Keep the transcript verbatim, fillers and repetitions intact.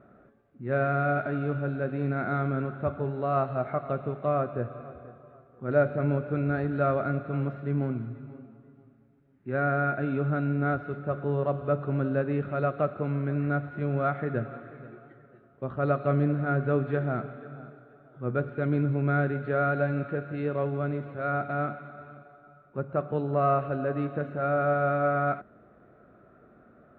يا أيها الذين آمنوا اتقوا الله حق تقاته ولا تموتن إلا وأنتم مسلمون. يا أيها الناس اتقوا ربكم الذي خلقكم من نفس واحدة وخلق منها زوجها وبث منهما رجالا كثيرا ونساء واتقوا الله الذي تساءلون